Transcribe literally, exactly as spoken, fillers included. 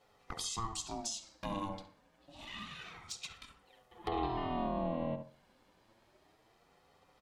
a substance, and let's check it.